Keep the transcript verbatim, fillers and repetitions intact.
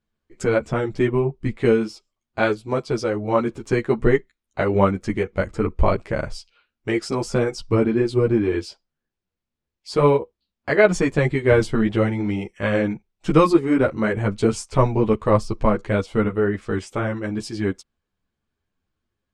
to that timetable, because as much as I wanted to take a break, I wanted to get back to the podcast. Makes no sense, but it is what it is. So I got to say thank you guys for rejoining me. And to those of you that might have just stumbled across the podcast for the very first time, and this is your